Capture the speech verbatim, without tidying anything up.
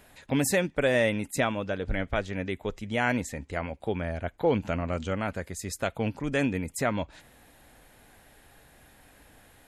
Come sempre iniziamo dalle prime pagine dei quotidiani, sentiamo come raccontano la giornata che si sta concludendo, iniziamo